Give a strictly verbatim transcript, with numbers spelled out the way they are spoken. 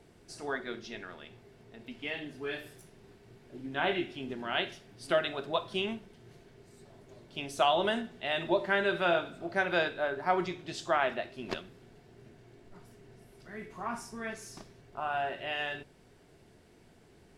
the story go generally? It begins with a united kingdom, right? Starting with what king? King Solomon. And what kind of a, what kind of a, a how would you describe that kingdom? Very prosperous, uh, and